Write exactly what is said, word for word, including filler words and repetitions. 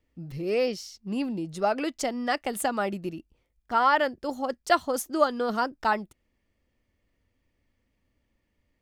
ಭೇಷ್! ನೀವ್ ನಿಜ್ವಾಗ್ಲೂ ಚೆನ್ನಾಗ್ ಕೆಲ್ಸ ಮಾಡಿದೀರಿ. ಕಾರಂತೂ ಹೊಚ್ಚ ಹೊಸ್ದು ಅನ್ನೋ ಹಾಗ್ ಕಾಣ್ತ್!